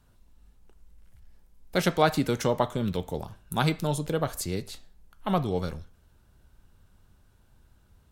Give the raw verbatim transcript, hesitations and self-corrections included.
Takže platí to, čo opakujem dokola. Na hypnózu treba chcieť a mať dôveru.